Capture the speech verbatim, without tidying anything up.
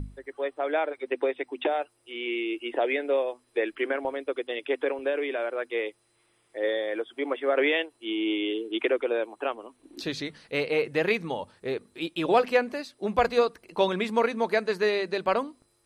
de que puedes hablar, de que te puedes escuchar y, y sabiendo del primer momento que, te, que esto era un derbi, la verdad que eh, lo supimos llevar bien y, y creo que lo demostramos, ¿no? Sí, sí. Eh, eh, de ritmo, eh, igual que antes, un partido con el mismo ritmo que antes de, del parón.